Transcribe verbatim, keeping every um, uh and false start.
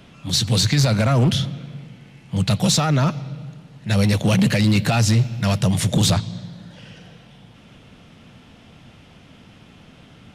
Msiposikiza ground mtakosana na wenye kuandika nyinyi kazi na watamfukuza.